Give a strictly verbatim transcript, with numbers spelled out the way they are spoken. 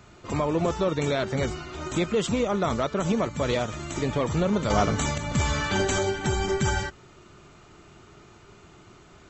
Ma'lumotlar dinlersiniz. Gepleşmeyi Allah'ım Rat Rahim alıp barıyar. Bugün tolkunlarımız da varım.